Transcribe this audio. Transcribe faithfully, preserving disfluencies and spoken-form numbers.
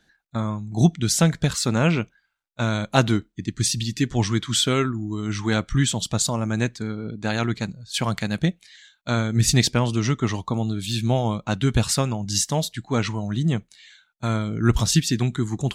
un groupe de cinq personnages euh, à deux. Il y a des possibilités pour jouer tout seul ou euh, jouer à plus en se passant la manette euh, derrière le can- sur un canapé. Euh, mais c'est une expérience de jeu que je recommande vivement euh, à deux personnes en distance, du coup à jouer en ligne. Euh, le principe, c'est donc que vous contrôlez